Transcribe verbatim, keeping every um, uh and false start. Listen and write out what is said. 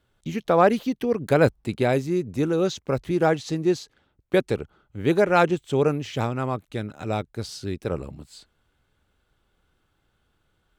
یہِ چھُ توٲریٖخی طور غلط تِکیٛازِ دِل ٲس پرتھوی راج سٕنٛدِس پیٚترٕ، وِگر راجہ ژورن شاہمانا کٮ۪ن علاقس سۭتۍ رلٲومٕژ۔